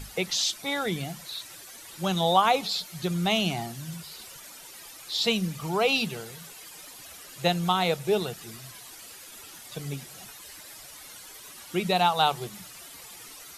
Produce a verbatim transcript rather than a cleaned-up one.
experience when life's demands seem greater than my ability to meet them. Read that out loud with me.